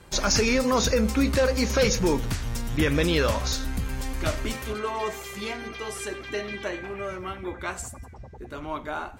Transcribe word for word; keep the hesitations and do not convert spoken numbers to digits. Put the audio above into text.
A seguirnos en Twitter y Facebook. Bienvenidos. Capítulo ciento setenta y uno de MangoCast. Estamos acá